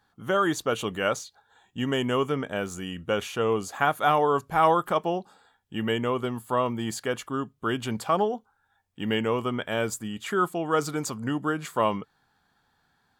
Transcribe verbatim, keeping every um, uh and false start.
very special guest. You may know them as the Best Show's Half Hour of Power couple. You may know them from the sketch group Bridge and Tunnel. You may know them as the cheerful residents of Newbridge from